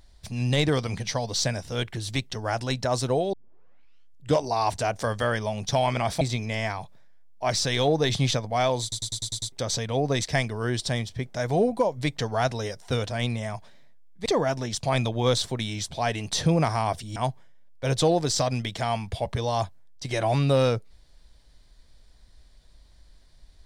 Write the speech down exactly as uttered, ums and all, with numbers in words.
Neither of them control the centre third because Victor Radley does it all. Got laughed at for a very long time, and I find now I see all these New South Wales, I see all these Kangaroos teams picked. They've all got Victor Radley at thirteen now. Victor Radley's playing the worst footy he's played in two and a half years now, but it's all of a sudden become popular to get on the